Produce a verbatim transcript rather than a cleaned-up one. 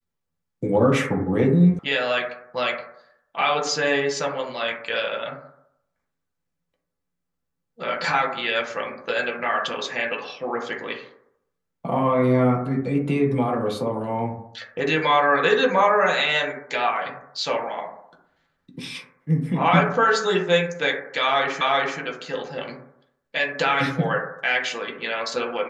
Worst written? Yeah, like like I would say someone like uh, uh Kaguya from the end of Naruto was handled horrifically. Oh yeah, they, they did Madara so wrong. They did Madara, they did Madara and Guy so wrong. I personally think that Guy, Guy should have killed him and died for it, actually, you know, instead of what